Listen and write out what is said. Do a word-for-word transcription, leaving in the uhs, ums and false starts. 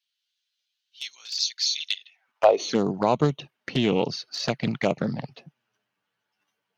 He was succeeded by Sir Robert Peel's second government.